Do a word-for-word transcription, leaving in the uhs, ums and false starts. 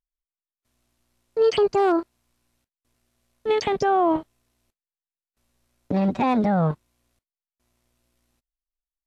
Nintendo. Nintendo. Nintendo.